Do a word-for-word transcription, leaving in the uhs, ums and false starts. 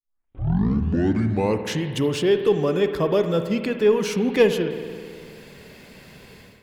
મારી માર્કશીટ જોશે તો મને ખબર નથી કે તેઓ શું કહેશે.